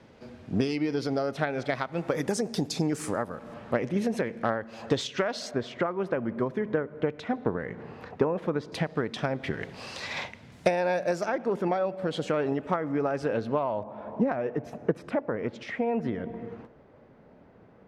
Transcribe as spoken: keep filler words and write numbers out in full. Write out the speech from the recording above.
Maybe there's another time that's going to happen, but it doesn't continue forever, right? These things are, are the stress, the struggles that we go through, they're, they're temporary. They're only for this temporary time period. And as I go through my own personal struggle, and you probably realize it as well, yeah, it's, it's temporary, it's transient.